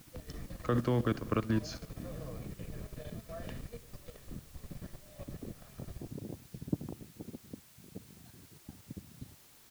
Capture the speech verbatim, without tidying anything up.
Как долго это продлится?